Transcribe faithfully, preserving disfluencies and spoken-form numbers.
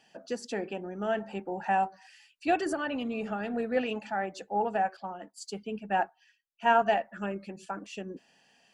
Just to again remind people how, if you're designing a new home, we really encourage all of our clients to think about how that home can function